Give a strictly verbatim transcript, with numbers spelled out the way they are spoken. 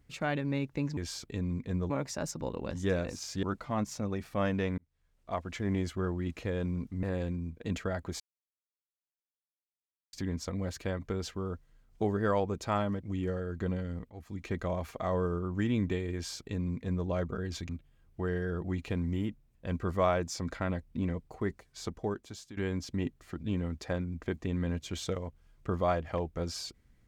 try to make things in, in the, more accessible to West yes, students. Yes, we're constantly finding opportunities where we can and interact with students on West Campus. We're over here all the time. We are going to hopefully kick off our reading days in, in the libraries where we can meet and provide some kind of, you know, quick support to students, meet for, you know, ten, fifteen minutes or so, provide help as